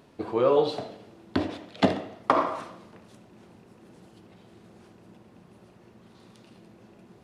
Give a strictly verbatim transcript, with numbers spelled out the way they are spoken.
Quills.